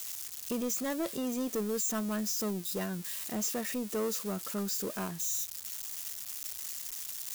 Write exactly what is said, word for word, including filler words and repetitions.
It is never easy to lose someone so young, especially those who are close to us.